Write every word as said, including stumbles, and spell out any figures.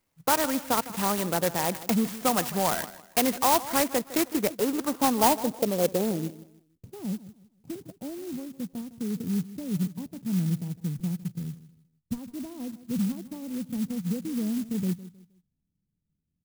buttery soft Italian leather bags, and so much more. And it's all priced at fifty to eighty percent less than similar brands. Plus, Quint only works with factories that use safe and ethical manufacturing practices. Pack your bags with high-quality essentials you'll be wearing for vacation.